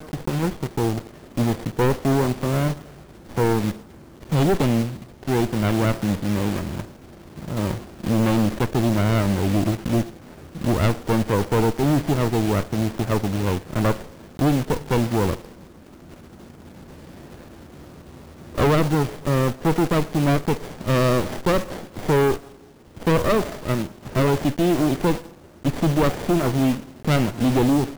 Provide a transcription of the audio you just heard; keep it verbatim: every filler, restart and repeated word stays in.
So, you know, people who want to, so, you can create an app, you know, uh, you may need to put in a, you, you, you have control for it, and you see how they work, and you see how they behave, and that's really tell you all. I have this uh, prototype to market uh, step. So for us and our I C T, we thought it should work as soon as we can legally